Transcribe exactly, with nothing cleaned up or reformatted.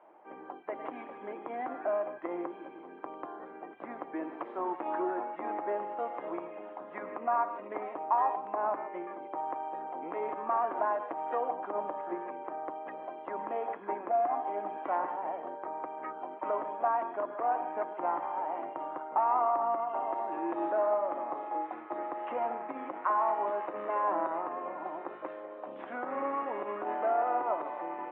that keeps me in a daze. You've been so good, you've been so sweet, you've knocked me off my feet, made my life so complete. You make me warm inside, float like a butterfly. Our love can be ours now. True